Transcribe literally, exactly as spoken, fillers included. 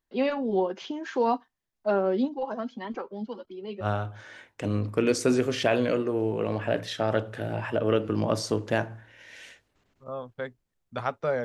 因为我听说，呃，英国好像挺难找工作的，比那个啊كان كل استاذ يخش علينا يقول له لو ما حلقتش شعرك هحلقه لك بالمقص وبتاع. اه فاكر. ده حتى